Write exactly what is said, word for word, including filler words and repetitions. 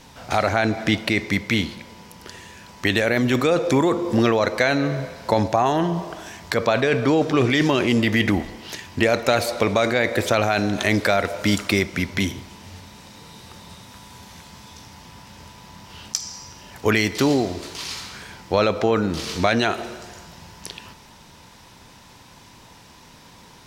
arahan P K P P. P D R M juga turut mengeluarkan kompaun kepada dua puluh lima individu di atas pelbagai kesalahan engkar P K P P. Oleh itu, walaupun banyak